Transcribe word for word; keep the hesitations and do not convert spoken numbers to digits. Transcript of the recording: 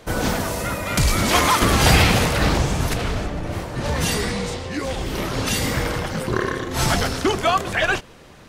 I got two thumbs and a